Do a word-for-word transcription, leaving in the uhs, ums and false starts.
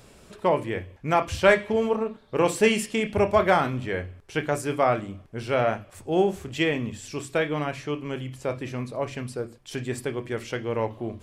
Na przekór rosyjskiej propagandzie przekazywali, że w ów dzień z szóstego na siódmy lipca tysiąc osiemset trzydziestego pierwszego roku